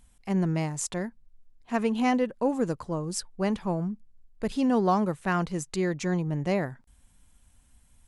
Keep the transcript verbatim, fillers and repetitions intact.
And the master, having handed over the clothes, went home, but he no longer found his dear journeyman there.